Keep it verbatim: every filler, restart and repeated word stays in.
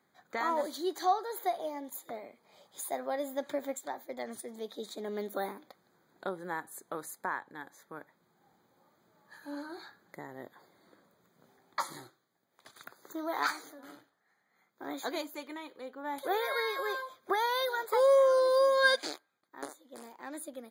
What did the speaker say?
Oh, he told us the answer. He said, what is the perfect spot for Dennis's vacation in Men's Land? Oh, not, oh, spot, not sport. Huh? Got it. We were asking. Okay, say goodnight. Wait, go back. Wait, wait, wait. Wait, one second. I want to say goodnight. I want to say goodnight.